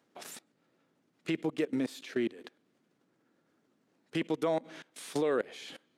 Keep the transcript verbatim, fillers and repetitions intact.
People get mistreated. People don't flourish.